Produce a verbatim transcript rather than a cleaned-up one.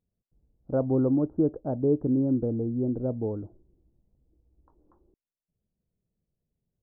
Rabolo mochiek adek nie mbele yiend rabolo